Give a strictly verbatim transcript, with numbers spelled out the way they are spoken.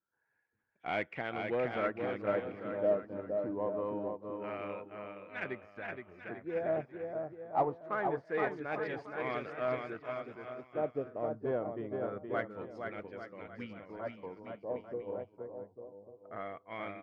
I kind of was, I guess, like in two thousand two, although uh, uh, not exactly. Yeah, yeah. I was trying to say it's not just on us, it's not just on them being uh, black folks, not just on we black folks, it's also uh, on